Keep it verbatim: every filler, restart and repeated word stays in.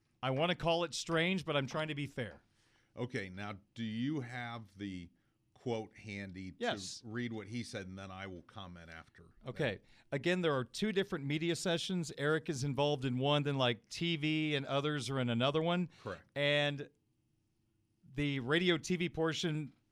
I want to call it strange, but I'm trying to be fair. Okay, now do you have the quote handy yes. to read what he said, and then I will comment after. Okay. That. Again, there are two different media sessions. Eric is involved in one, then like T V and others are in another one. Correct. And the radio T V portion